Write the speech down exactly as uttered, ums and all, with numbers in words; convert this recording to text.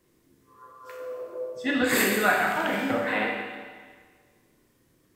She's looking at you like, I thought you okay.